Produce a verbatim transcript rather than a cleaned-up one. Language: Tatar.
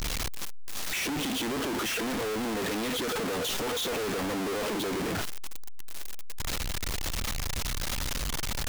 Shunki kibitu kishini ayolning madaniyat yaqida sport saroyida matbuot o'zagida